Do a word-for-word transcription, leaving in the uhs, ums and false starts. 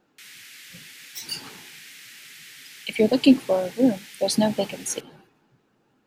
If you're looking for a room, there's no vacancy.